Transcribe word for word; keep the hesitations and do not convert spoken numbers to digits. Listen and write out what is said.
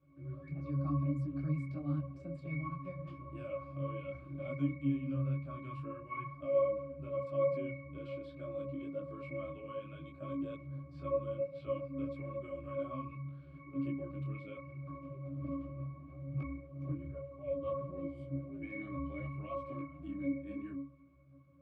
Has your confidence increased a lot since day one up here? Yeah, oh yeah. And I think, you know, that kind of goes for everybody um, that I've talked to. It's just kind of like you get that first one out of the way and then you kind of get settled in. So that's where I'm going right now, and we'll keep working towards that. When you got called up, was being on the playoff roster even in your